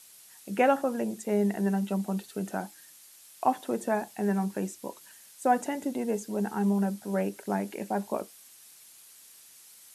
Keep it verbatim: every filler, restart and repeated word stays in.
I get off of LinkedIn and then I jump onto Twitter, off Twitter and then on Facebook. So I tend to do this when I'm on a break, like if I've got